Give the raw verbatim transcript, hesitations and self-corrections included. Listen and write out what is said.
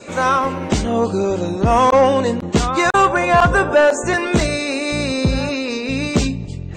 I'm so good alone, and you bring out the best in me.